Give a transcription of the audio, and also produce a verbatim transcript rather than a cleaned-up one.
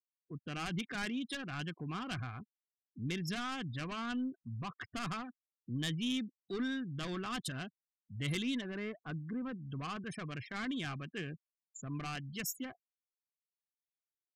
उत्तराधिकारी च राजकुमारः मिर्जा जवान बख्तः नजीब उल दौला च देहलीनगरे अग्रिमद्वादश वर्षाणि यावत् साम्राज्यस्य